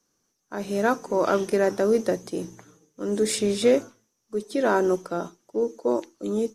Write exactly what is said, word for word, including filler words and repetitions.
Aherako abwira Dawidi ati “Undushije gukiranuka kuko unyitayeho